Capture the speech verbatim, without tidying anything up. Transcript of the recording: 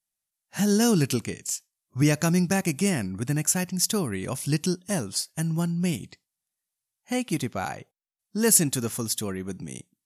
Hello little kids, we are coming back again with an exciting story of little elves and one maid. Hey Cutie Pie, listen to the full story with me.